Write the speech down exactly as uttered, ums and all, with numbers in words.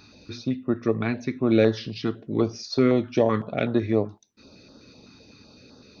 a secret romantic relationship with Sir John Underhill.